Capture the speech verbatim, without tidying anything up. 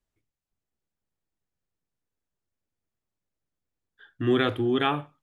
Muratura